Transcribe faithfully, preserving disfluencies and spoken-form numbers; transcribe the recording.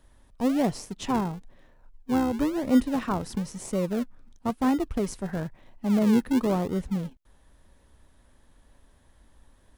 "Oh, yes, the child. Well, bring her into the house, Missus Savor. I'll find a place for her, and then you can go out with me."